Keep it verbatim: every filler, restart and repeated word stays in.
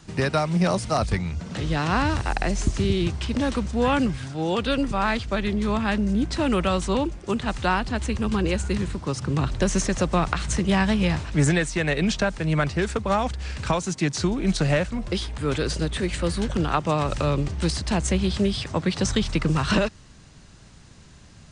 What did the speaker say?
der Dame hier aus Ratingen. Ja, als die Kinder geboren wurden, war ich bei den Johannitern oder so und habe da tatsächlich noch mal einen Erste-Hilfe-Kurs gemacht. Das ist jetzt aber achtzehn Jahre her. Wir sind jetzt hier in der Innenstadt. Wenn jemand Hilfe braucht, traust es dir zu, ihm zu helfen? Ich würde es natürlich versuchen, aber ähm, wüsste tatsächlich nicht, ob ich das Richtige mache.